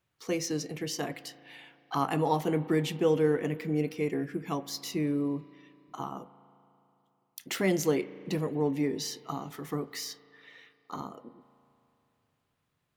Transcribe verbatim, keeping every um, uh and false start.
places intersect. Uh, I'm often a bridge builder and a communicator who helps to uh, translate different worldviews uh, for folks. Uh,